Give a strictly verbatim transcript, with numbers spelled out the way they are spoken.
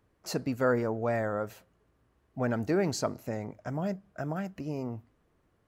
to be very aware of when I'm doing something, am I, am I being